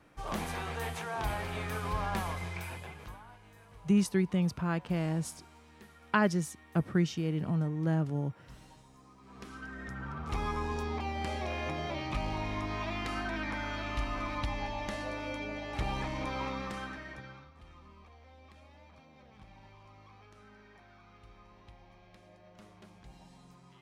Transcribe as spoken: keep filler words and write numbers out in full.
These Three Things podcast, I just appreciate it on a level.